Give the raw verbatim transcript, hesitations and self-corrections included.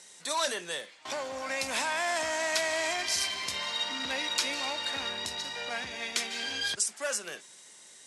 doing in there? Holding hands, making all kinds of plans. Mister President.